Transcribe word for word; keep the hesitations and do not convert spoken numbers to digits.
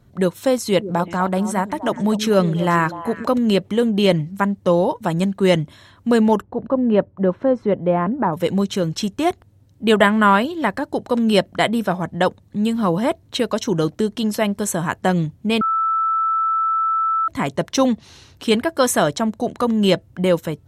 được phê duyệt báo cáo đánh giá tác động môi trường là cụm công nghiệp Lương Điền, Văn Tố và Nhân Quyền. mười một cụm công nghiệp được phê duyệt đề án bảo vệ môi trường chi tiết. Điều đáng nói là các cụm công nghiệp đã đi vào hoạt động nhưng hầu hết chưa có chủ đầu tư kinh doanh cơ sở hạ tầng nên thải tập trung, khiến các cơ sở trong cụm công nghiệp đều phải